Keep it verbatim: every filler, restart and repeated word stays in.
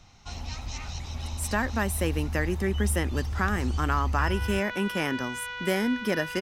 Start by saving thirty-three percent with Prime on all body care and candles. Then get a